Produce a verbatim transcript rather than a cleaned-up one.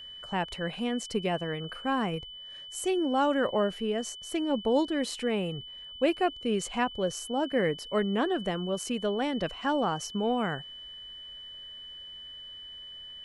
clapped her hands together and cried, "Sing louder, Orpheus, sing a bolder strain. Wake up these hapless sluggards, or none of them will see the land of Hellas more."